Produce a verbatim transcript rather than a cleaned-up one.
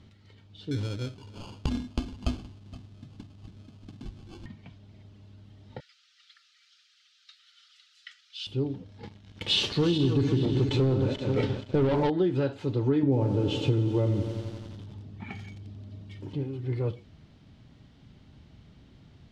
适合的。Still extremely difficult to turn that. Anyway, I'll leave that for the rewinders to, um, because